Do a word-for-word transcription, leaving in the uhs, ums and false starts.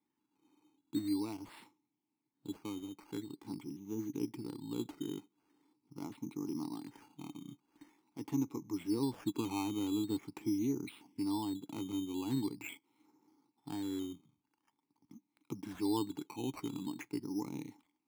the U S, as far as like favorite countries visited, because I've lived here the vast majority of my life. Um, I tend to put Brazil super high, but I lived there for two years. You know, I, I learned the language. I absorbed the culture in a much bigger way.